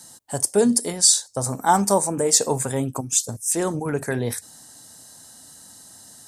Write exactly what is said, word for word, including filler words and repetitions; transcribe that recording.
Het punt is dat een aantal van deze overeenkomsten veel moeilijker ligt.